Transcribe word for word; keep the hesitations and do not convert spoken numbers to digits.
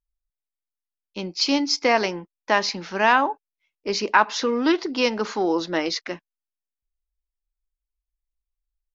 Yn tsjinstelling ta syn frou is hy absolút gjin gefoelsminske.